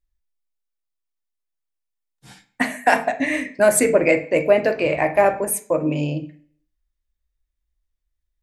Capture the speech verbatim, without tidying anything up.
No, sí, porque te cuento que acá, pues, por mi